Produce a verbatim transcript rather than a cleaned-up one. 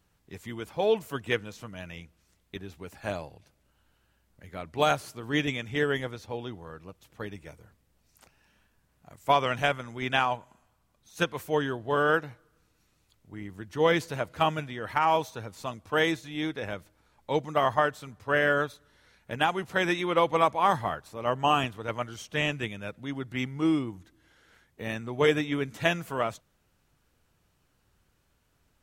If you withhold forgiveness from any, it is withheld. May God bless the reading and hearing of his holy word. Let's pray together. Uh, Father in heaven, we now sit before your word. We rejoice to have come into your house, to have sung praise to you, to have opened our hearts in prayers. And now we pray that you would open up our hearts, that our minds would have understanding, and that we would be moved in the way that you intend for us.